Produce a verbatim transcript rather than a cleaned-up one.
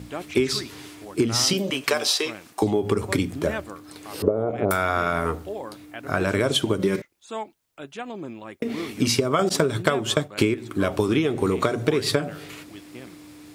es el sindicarse como proscripta. Va a, a alargar su candidatura y se avanzan las causas que la podrían colocar presa